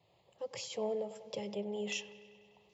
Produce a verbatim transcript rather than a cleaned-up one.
аксенов дядя миша